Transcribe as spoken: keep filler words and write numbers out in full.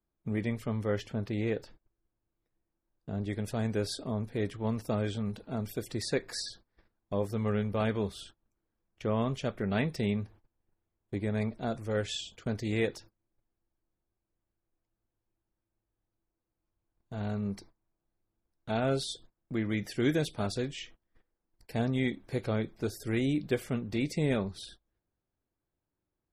reading from verse twenty-eight. And you can find this on page one thousand fifty-six of the Maroon Bibles. John chapter nineteen, beginning at verse twenty-eight. And as we read through this passage, can you pick out the three different details